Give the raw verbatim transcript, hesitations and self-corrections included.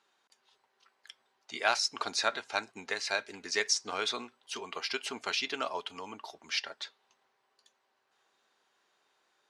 Die ersten Konzerte fanden deshalb in besetzten Häusern zur Unterstützung verschiedener autonomen Gruppen statt.